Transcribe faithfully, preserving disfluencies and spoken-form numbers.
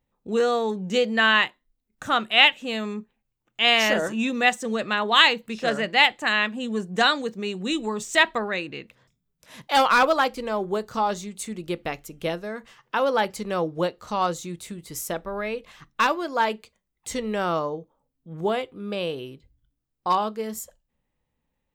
Will did not come at him as sure. you messing with my wife, because sure. at that time he was done with me. We were separated. And I would like to know what caused you two to get back together. I would like to know what caused you two to separate. I would like to know what made August